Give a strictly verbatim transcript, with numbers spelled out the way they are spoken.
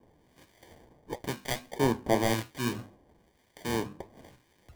Что такое, подожди?